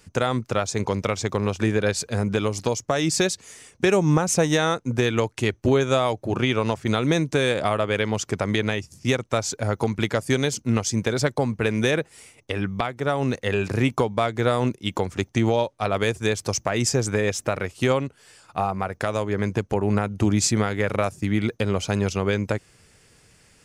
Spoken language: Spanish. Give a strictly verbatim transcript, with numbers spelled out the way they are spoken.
Trump tras encontrarse con los líderes de los dos países, pero más allá de lo que pueda ocurrir o no finalmente, ahora veremos que también hay ciertas uh, complicaciones, nos interesa comprender el background, el rico background y conflictivo a la vez de estos países, de esta región, uh, marcada obviamente por una durísima guerra civil en los años noventa.